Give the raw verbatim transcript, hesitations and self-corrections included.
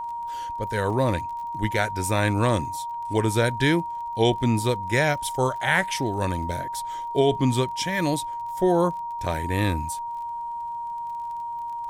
but they are running. We got design runs. What does that do? Opens up gaps for actual running backs. Opens up channels for tight ends.